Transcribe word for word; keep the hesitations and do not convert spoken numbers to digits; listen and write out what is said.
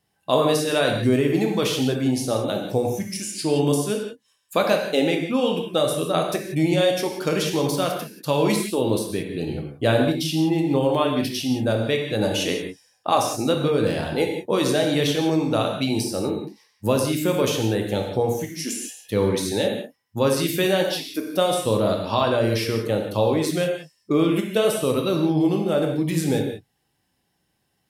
Ama mesela görevinin başında bir insandan Konfüçyüsçü olması, fakat emekli olduktan sonra da artık dünyaya çok karışmaması, artık Taoist olması bekleniyor. Yani bir Çinli, normal bir Çinliden beklenen şey aslında böyle yani. O yüzden yaşamında bir insanın vazife başındayken Konfüçyüs teorisine, vazifeden çıktıktan sonra hala yaşıyorken Taoizme, öldükten sonra da ruhunun yani Budizme